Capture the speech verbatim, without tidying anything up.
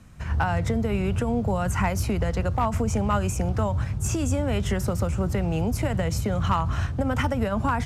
呃，针对于中国采取的这个报复性贸易行动，迄今为止所做出最明确的讯号。那么他的原话是。